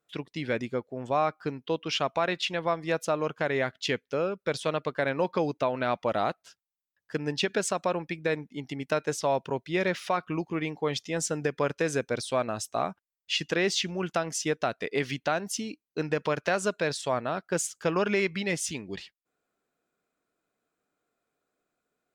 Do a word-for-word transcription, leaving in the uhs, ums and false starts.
destructive, adică cumva când totuși apare cineva în viața lor care îi acceptă, persoana pe care nu o căutau neapărat, când începe să apară un pic de intimitate sau apropiere, fac lucruri inconștient să îndepărteze persoana asta și trăiesc și multă anxietate. Evitanții îndepărtează persoana că, că lor le e bine singuri.